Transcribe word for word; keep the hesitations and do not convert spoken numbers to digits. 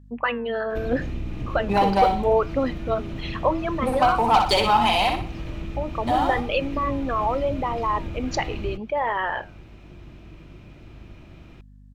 xung quanh uh, quanh gần gần một thôi. Vâng. Ôi nhưng mà nhớ phù hợp chạy vào hẻm. Ôi có một lần em mang nó lên Đà Lạt, em chạy đến cả